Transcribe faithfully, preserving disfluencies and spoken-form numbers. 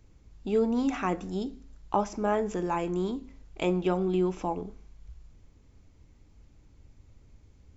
Yuni Hadi Osman Zailani and Yong Lew Foong